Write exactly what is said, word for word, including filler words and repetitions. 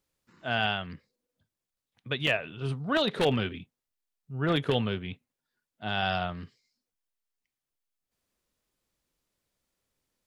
Um, but yeah, it was a really cool movie. Really cool movie. Um,